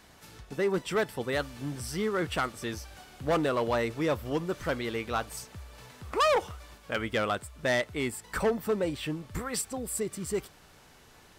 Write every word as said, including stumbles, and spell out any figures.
They were dreadful. They had zero chances. one nil away. We have won the Premier League, lads. Woo! There we go, lads. There is confirmation. Bristol City sick.